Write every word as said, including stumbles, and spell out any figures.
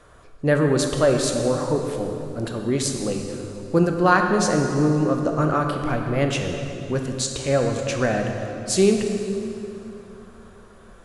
Never was place more hopeful until recently, when the blackness and gloom of the unoccupied mansion, with its tale of dread, seemed